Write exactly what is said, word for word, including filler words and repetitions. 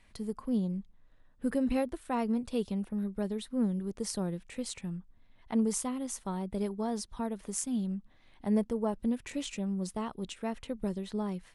to the queen, who compared the fragment taken from her brother's wound with the sword of Tristram, and was satisfied that it was part of the same, and that the weapon of Tristram was that which reft her brother's life.